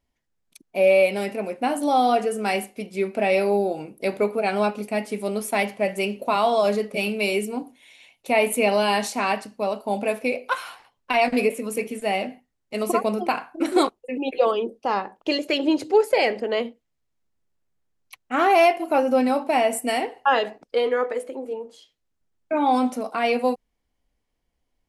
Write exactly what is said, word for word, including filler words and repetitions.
É, não entra muito nas lojas, mas pediu para eu, eu procurar no aplicativo ou no site para dizer em qual loja tem mesmo. Que aí, se ela achar, tipo, ela compra. Eu fiquei, ah! Aí, amiga, se você quiser, eu não sei quanto tá. Milhões, tá? Porque eles têm vinte por cento, né? Ah, é por causa do Annual Pass, né? Ah, é, no Europass tem vinte. Pronto. Aí eu vou